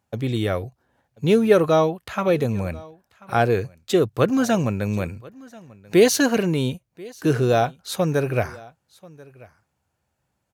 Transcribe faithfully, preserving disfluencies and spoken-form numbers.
मोनाबिलियाव निउयर्कआव थाबायदोंमोन आरो जोबोद मोजां मोनदोंमोन। बे सोहोरनि गोहोआ सनदेरग्रा।